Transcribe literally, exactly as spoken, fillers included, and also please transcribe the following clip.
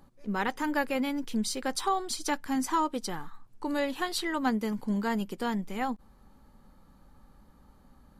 마라탕 가게는 김 씨가 처음 시작한 사업이자 꿈을 현실로 만든 공간이기도 한데요.